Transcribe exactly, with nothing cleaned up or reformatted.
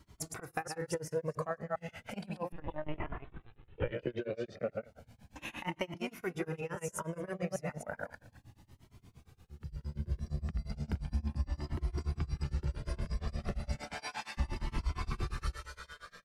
Professor Joseph McCartney. Thank you both for joining tonight. Thank you, Jessica. And thank you for joining us on the Real News Network.